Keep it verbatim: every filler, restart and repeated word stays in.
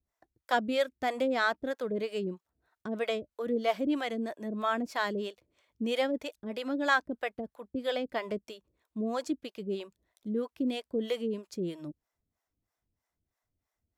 കബീർ തന്റെ യാത്ര തുടരുകയും അവിടെ ഒരു ലഹരിമരുന്ന് നിർമ്മാണശാലയിൽ നിരവധി അടിമകളാക്കപ്പെട്ട കുട്ടികളെ കണ്ടെത്തി മോചിപ്പിക്കുകയും ലൂക്കിനെ കൊല്ലുകയും ചെയ്യുന്നു.